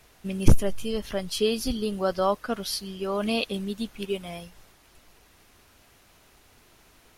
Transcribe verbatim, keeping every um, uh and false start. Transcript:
Amministrative francesi, Linguadoca, Rossiglione e Midi-Pirenei.